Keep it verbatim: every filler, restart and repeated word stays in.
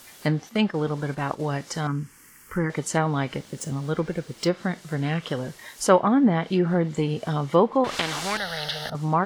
and think a little bit about what um, prayer could sound like if it's in a little bit of a different vernacular. So on that, you heard the uh, vocal and horn arrangement of Mark